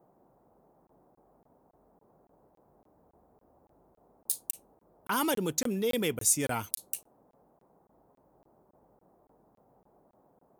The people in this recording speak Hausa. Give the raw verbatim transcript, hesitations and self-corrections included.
Ahmad mutum ne mai basira.